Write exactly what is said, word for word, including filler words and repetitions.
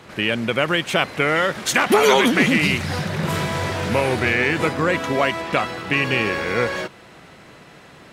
The end of every chapter. Snap out of it, matey! Moby, the great white duck, be near.